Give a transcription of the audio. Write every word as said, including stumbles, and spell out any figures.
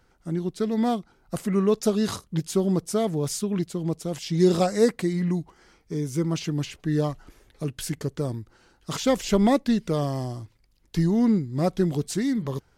אני רוצה לומר, אפילו לא צריך ליצור מצב, או אסור ליצור מצב, שיראה כאילו אה, זה מה שמשפיע על פסיקתם. עכשיו שמעתי את הטיעון, מה אתם רוצים?